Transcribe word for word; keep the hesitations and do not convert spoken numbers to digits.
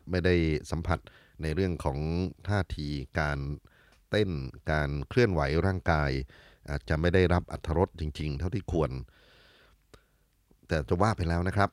ไม่ได้สัมผัสในเรื่องของท่าทีการเต้นการเคลื่อนไหวร่างกายอาจจะไม่ได้รับอรรถรสจริงๆเท่าที่ควรแต่จะว่าไปแล้วนะครับ